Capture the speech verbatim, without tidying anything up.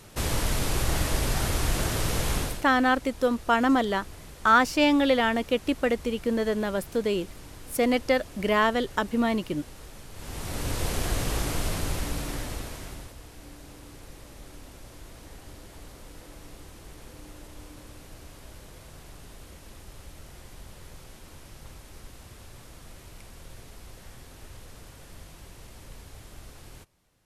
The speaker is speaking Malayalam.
സ്ഥാനാർത്ഥിത്വം പണമല്ല, ആശയങ്ങളിലാണ് കെട്ടിപ്പടുത്തിരിക്കുന്നതെന്ന വസ്തുതയിൽ സെനറ്റർ ഗ്രാവൽ അഭിമാനിക്കുന്നു.